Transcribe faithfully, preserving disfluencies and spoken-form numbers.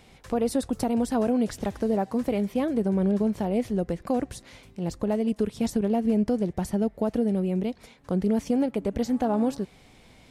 Por eso escucharemos ahora un extracto de la conferencia de don Manuel González López Corps en la Escuela de Liturgia sobre el Adviento del pasado cuatro de noviembre, continuación del que te presentábamos